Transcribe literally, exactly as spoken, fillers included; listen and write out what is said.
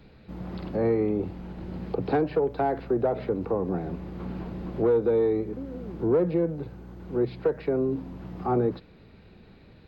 a potential tax reduction program with a rigid restriction on ex